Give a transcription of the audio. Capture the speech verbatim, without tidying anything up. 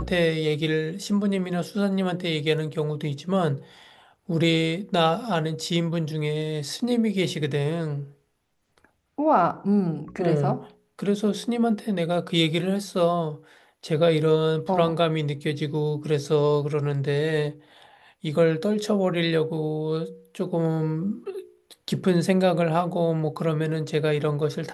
한테 얘기를 신부님이나 수사님한테 얘기하는 경우도 있지만 우리 나 아는 지인분 중에 스님이 계시거든. 우와, 음, 어, 그래서? 그래서 스님한테 내가 그 얘기를 했어. 제가 이런 어, 불안감이 느껴지고 그래서 그러는데 이걸 떨쳐버리려고 조금 깊은 생각을 하고 뭐 그러면은 제가 이런 것을